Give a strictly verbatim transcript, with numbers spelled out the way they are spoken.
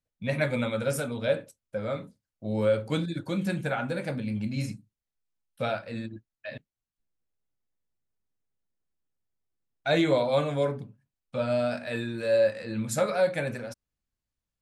ان احنا كنا مدرسه لغات، تمام، وكل الكونتنت اللي عندنا كان بالانجليزي. فال ايوه انا برضو. فالمسابقه كانت